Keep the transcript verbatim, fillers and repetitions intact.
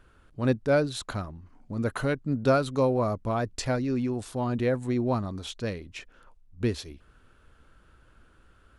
When it does come, when the curtain does go up, I tell you, you'll find every one on the stage busy.